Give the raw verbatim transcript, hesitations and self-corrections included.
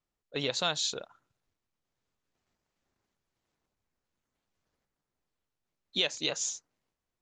也算是 yes yes。